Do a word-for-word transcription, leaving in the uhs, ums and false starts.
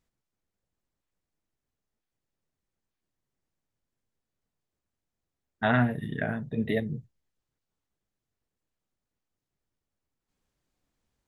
Ah, ya te entiendo.